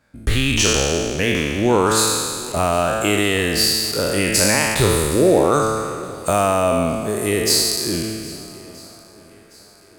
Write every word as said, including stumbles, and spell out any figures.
Beetle made worse. Uh, it is, uh, it's an act of war. Um, it's,